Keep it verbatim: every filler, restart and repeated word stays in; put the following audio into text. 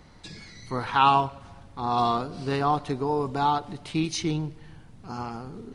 for how uh, they ought to go about teaching uh,